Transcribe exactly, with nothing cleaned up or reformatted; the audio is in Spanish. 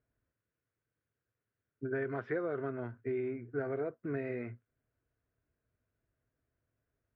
Demasiado, hermano. Y la verdad me,